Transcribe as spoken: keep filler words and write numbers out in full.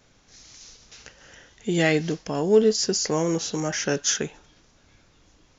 я иду по улице словно сумасшедший